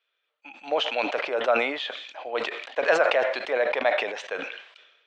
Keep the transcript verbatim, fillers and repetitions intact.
most mondta ki a Dani is, hogy tehát ez a kettő tényleg megkérdezted.